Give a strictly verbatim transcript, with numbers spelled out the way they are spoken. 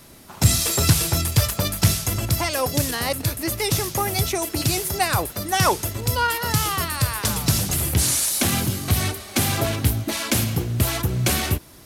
Hello, good night. The Station Point show begins now. Now! Now!